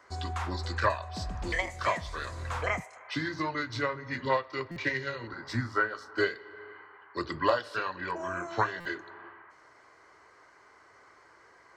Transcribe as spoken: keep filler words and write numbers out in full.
Was the cops. Was the cops family. She's gonna let Johnny get locked up. He can't handle it. Jesus asked that. But the black family over here praying that